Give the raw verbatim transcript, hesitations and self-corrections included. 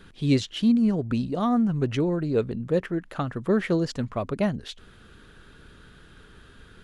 He is genial beyond the majority of inveterate controversialists and propagandists.